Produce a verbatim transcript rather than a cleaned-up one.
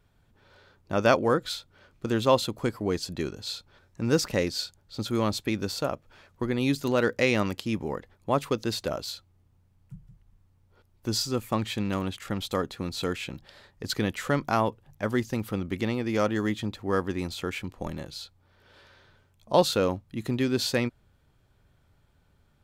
Now that works, but there's also quicker ways to do this. In this case, since we want to speed this up, we're going to use the letter A on the keyboard. Watch what this does. This is a function known as trim start to insertion. It's going to trim out everything from the beginning of the audio region to wherever the insertion point is. Also, you can do the same